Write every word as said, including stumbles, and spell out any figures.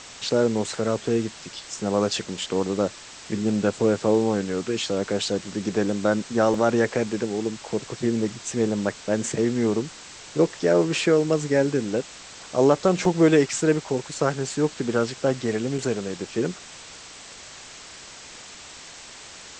İşte Nosferatu'ya gittik. Sinemada çıkmıştı. Orada da Willem Dafoe falan oynuyordu. İşte arkadaşlar dedi gidelim. Ben yalvar yakar dedim. Oğlum korku filmine gitmeyelim bak ben sevmiyorum. Yok ya bir şey olmaz gel dediler. Allah'tan çok böyle ekstra bir korku sahnesi yoktu. Birazcık daha gerilim üzerineydi film.